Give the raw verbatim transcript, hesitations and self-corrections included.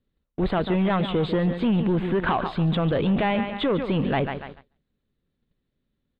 吴小军让学生进一步思考心中的应该究竟来